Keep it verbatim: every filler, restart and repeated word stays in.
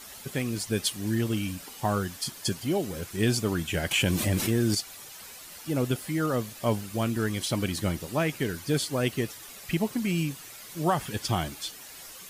the things that's really hard to, to deal with is the rejection, and is, you know, the fear of, of wondering if somebody's going to like it or dislike it. People can be rough at times.